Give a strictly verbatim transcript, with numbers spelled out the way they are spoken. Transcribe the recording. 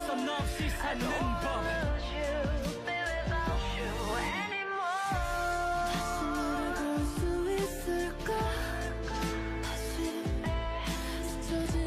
선 없이 사는 법